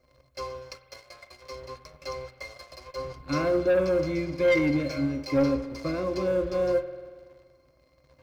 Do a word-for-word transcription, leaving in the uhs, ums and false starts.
I love you, baby, I got the power of love.